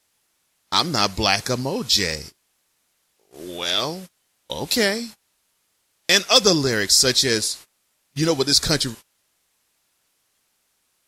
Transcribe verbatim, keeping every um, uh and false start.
I'm not Black Emoji. Well, okay. And other lyrics such as, you know what this country